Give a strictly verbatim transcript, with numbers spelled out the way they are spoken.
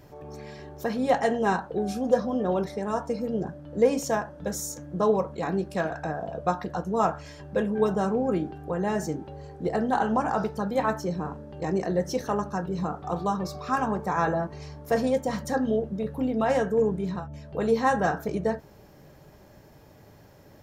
فهي أن وجودهن وانخراطهن ليس بس دور يعني كباقي الأدوار، بل هو ضروري ولازم، لأن المرأة بطبيعتها يعني التي خلق بها الله سبحانه وتعالى فهي تهتم بكل ما يدور بها. ولهذا فإذا